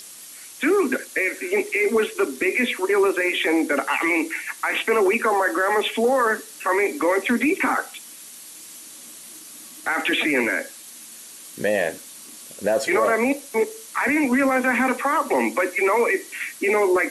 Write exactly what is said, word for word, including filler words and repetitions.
Dude, it, it was the biggest realization that, I mean, I spent a week on my grandma's floor coming, going through detox after seeing that. Man, that's You know rough. What I mean? I mean? I didn't realize I had a problem, but, you know, it, you know, like